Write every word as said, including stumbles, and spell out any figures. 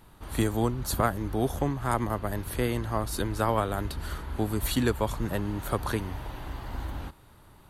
Wir wohnen zwar in Bochum, haben aber ein Ferienhaus im Sauerland, wo wir viele Wochenenden verbringen.